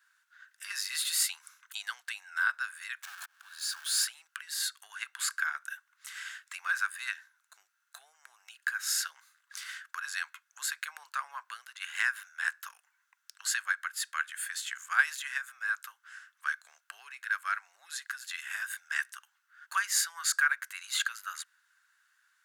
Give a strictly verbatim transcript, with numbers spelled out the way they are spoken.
Existe sim, e não tem nada a ver com composição simples ou rebuscada. Tem mais a ver com comunicação. Por exemplo, você quer montar uma banda de heavy metal. Você vai participar de festivais de heavy metal, vai compor e gravar músicas de heavy metal. Quais são as características das